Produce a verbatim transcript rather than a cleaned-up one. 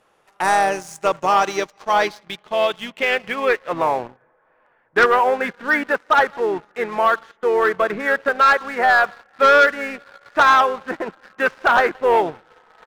as the body of Christ, because you can't do it alone. There were only three disciples in Mark's story, but here tonight we have thirty thousand disciples.